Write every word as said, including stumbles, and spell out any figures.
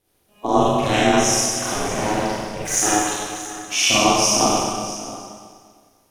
All players are voted except shortstop.